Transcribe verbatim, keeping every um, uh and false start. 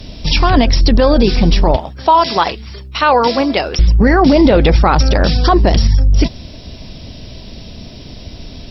electronic stability control, fog lights, power windows, rear window defroster, compass,